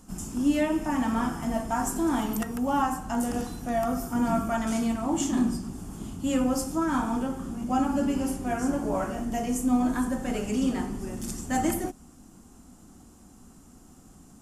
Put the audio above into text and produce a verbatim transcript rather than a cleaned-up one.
Here in Panama, in the past time, there was a lot of pearls on our Panamanian oceans. Here was found one of the biggest pearls in the world that is known as the Peregrina. That is the